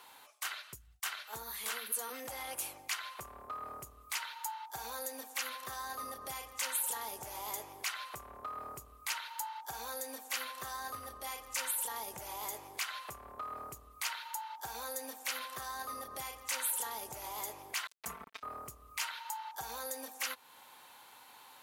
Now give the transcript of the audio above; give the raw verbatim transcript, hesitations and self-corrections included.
All hands on deck. All in the front, all in the back, just like that. All in the front, all in the back, just like that. All in the front, all in the back, just like that. All in the front.